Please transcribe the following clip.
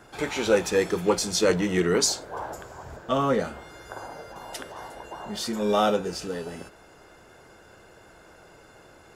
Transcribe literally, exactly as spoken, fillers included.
pictures I take of what's inside your uterus. Oh yeah, we've seen a lot of this lately.